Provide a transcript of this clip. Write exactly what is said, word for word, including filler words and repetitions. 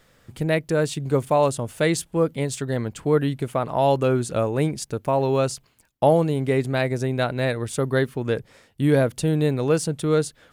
Connect to us. You can go follow us on Facebook, Instagram, and Twitter. You can find all those uh, links to follow us on the engage magazine dot net. We're so grateful that you have tuned in to listen to us.